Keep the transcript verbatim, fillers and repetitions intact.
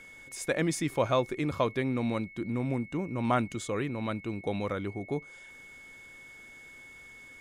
It's the M E C for Health in Gauteng, Nomuntu, Nomuntu, Nomantu, sorry, Nomantu Nkomora Lihuku.